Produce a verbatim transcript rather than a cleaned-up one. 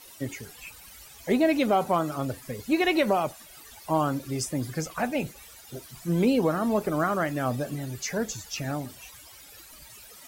your church? Are you going to give up on, on the faith? You're going to give up on these things? Because I think, for me, when I'm looking around right now, that, man, the church is challenged.